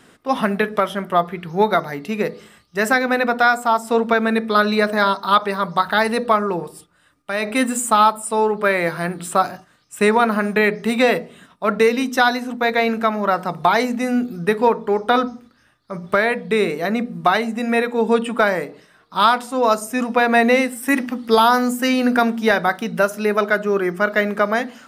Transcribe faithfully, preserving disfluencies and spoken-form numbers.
तो hundred percent profit होगा भाई, ठीक है। जैसा कि मैंने बताया सात सौ रुपये मैंने प्लान लिया था, आप यहाँ बाकायदे पढ़ लो पैकेज सात सौ रुपये सेवन हंड्रेड, ठीक है। और डेली चालीस रुपये का इनकम हो रहा था। बाईस दिन देखो टोटल पर डे यानी बाईस दिन मेरे को हो चुका है। आठ सौ अस्सी रुपये मैंने सिर्फ प्लान से ही इनकम किया है। बाकी दस लेवल का जो रेफर का इनकम है